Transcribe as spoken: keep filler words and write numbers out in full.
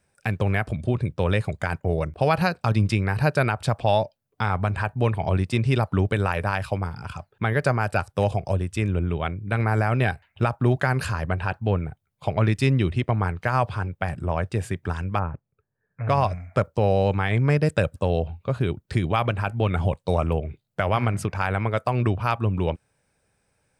อันตรงนี้ผมพูดถึงตัวเลขของการโอนเพราะว่าถ้าเอาจริงๆนะถ้าจะนับเฉพาะอ่าบรรทัดบนของ Origin ที่รับรู้เป็นรายได้เข้ามาครับมันก็จะมาจากตัวของ Origin ล้วนๆดังนั้นแล้วเนี่ยรับรู้การขายบรรทัดบนของ Origin อยู่ที่ประมาณ เก้าพันแปดร้อยเจ็ดสิบ ล้านบาทก็เติบโตไหมไม่ได้เติบโตก็คือถือว่าบรรทัดบนหดตัวลงแต่ว่ามันสุดท้ายแล้วมันก็ต้องดูภาพรวม